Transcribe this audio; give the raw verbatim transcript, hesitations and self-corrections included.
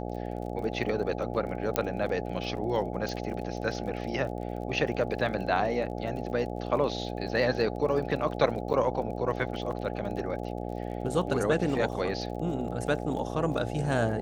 ومبقتش رياضة، بقت أكبر من رياضة لأنها بقت مشروع وناس كتير بتستثمر فيها وشركات بتعمل دعاية. يعني دي بقت خلاص زيها زي الكرة، ويمكن أكتر من الكرة، أقوى من الكرة، فيها فلوس أكتر كمان دلوقتي، بالظبط. انا سمعت والرواتب ان فيها مؤخرا كويسة. امم انا سمعت ان مؤخرا بقى فيها